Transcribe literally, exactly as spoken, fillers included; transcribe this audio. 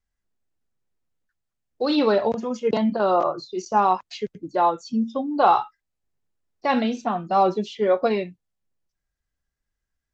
我以为欧洲这边的学校还是比较轻松的，但没想到就是会